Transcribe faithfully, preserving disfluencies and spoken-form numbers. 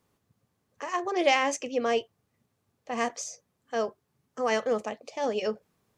I, I wanted to ask if you might, perhaps, oh, oh, I don't know if I can tell you.